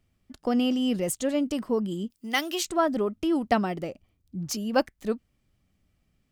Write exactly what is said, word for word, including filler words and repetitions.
ಕೊನೇಲಿ ರೆಸ್ಟೋರೆಂಟಿಗ್ ಹೋಗಿ ನಂಗಿಷ್ಟವಾದ್ ರೊಟ್ಟಿ ಊಟ ಮಾಡ್ದೆ, ಜೀವಕ್ ತೃಪ್ತಿ